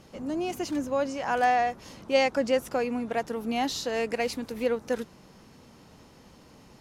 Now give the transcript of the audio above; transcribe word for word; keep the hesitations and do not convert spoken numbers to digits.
No nie jesteśmy z Łodzi, ale ja jako dziecko i mój brat również graliśmy tu w wielu